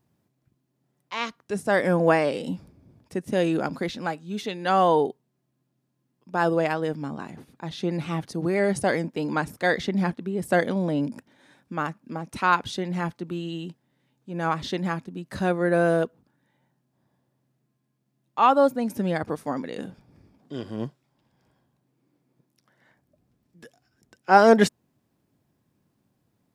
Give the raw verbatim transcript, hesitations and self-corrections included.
act a certain way to tell you I'm Christian. Like, you should know by the way I live my life. I shouldn't have to wear a certain thing. My skirt shouldn't have to be a certain length. My my top shouldn't have to be, you know, I shouldn't have to be covered up. All those things to me are performative. Mm-hmm. I understand.